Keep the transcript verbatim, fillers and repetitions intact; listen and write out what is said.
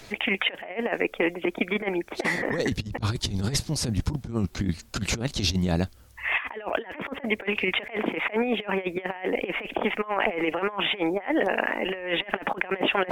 culturel avec des équipes dynamiques. Ouais, et puis il paraît qu'il y a une responsable du pôle culturel qui est géniale. Alors, la responsable du pôle culturel, c'est Fanny Joria-Guiral. Effectivement, elle est vraiment géniale. Elle gère la programmation de la